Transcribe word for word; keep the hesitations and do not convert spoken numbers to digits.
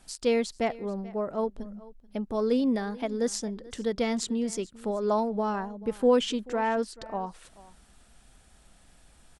Esther's bedroom were open, and Paulina had listened to the dance music for a long while before she drowsed off.